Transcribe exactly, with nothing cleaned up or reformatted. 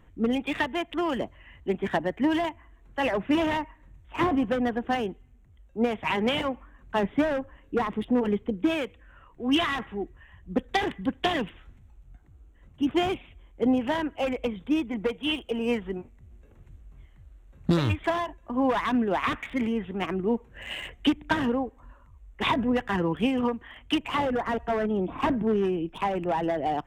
من الانتخابات الأولى. الانتخابات الأولى طلعوا فيها صحابي بين ظفرين، ناس عاناوا قاساوا يعرفوا شنو الاستبداد ويعرفوا بالطرف بالطرف كيفاش النظام الجديد البديل اللي يلزم. اللي صار هو عملوا عكس اللي يلزم يعملوه. كي تقهروا حبوا يقهروا غيرهم، كي تحايلوا على القوانين حبوا يتحايلوا على